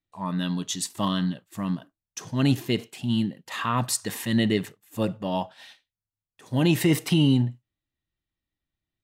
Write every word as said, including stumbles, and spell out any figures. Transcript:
on them, which is fun, from twenty fifteen Topps Definitive Football. twenty fifteen,